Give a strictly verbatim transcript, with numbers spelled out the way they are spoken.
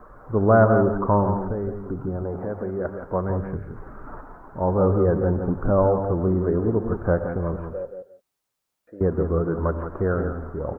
The latter, with calm face, began a heavy explanation, although he had been compelled to leave a little protection on steps he had devoted much care and skill.